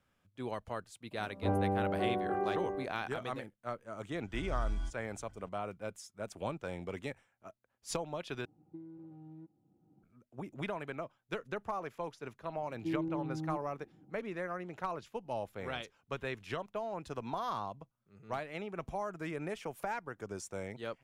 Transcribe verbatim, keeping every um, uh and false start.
do our part to speak out against that kind of behavior. Like, sure. we, I, yeah, I mean, I mean uh, again, Deion saying something about it, that's that's one thing. But again, uh, so much of this, we, we don't even know. There, there are probably folks that have come on and jumped on this Colorado thing. Maybe they aren't even college football fans, right. but they've jumped on to the mob, mm-hmm. right, and even a part of the initial fabric of this thing. Yep.